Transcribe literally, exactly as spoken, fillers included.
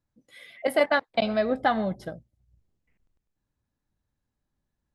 Ese también me gusta mucho.